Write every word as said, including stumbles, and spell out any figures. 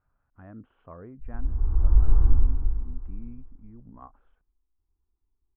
I am sorry, Janet, but I believe indeed you must.